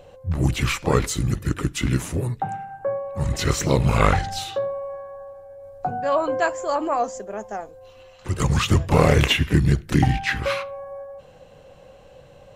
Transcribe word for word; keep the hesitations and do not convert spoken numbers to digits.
Будешь пальцами тыкать телефон, он тебя сломается. Да он так сломался, братан. Потому что пальчиками тычешь.